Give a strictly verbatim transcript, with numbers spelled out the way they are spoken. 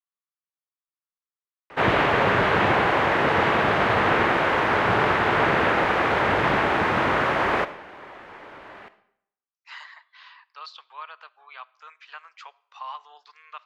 Dostum bu arada bu yaptığın planın çok pahalı olduğunun da